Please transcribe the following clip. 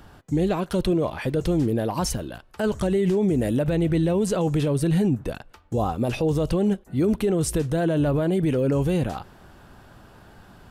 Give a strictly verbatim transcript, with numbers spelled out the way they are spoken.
ملعقة واحدة من العسل، القليل من اللبن باللوز أو بجوز الهند. وملحوظة: يمكن استبدال اللبن بالألوفيرا.